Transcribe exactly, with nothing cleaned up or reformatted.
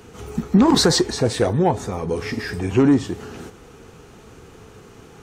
Non, ça c'est à moi, ça. Bon, je, je suis désolé.